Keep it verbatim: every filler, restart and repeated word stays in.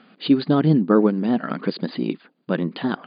She was not in Berwyn Manor on Christmas Eve, but in town.